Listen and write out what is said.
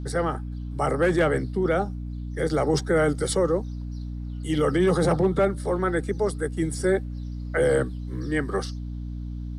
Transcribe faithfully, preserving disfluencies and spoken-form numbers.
que se llama Marbella Aventura, que es la búsqueda del tesoro, y los niños que se apuntan forman equipos de quince eh, miembros.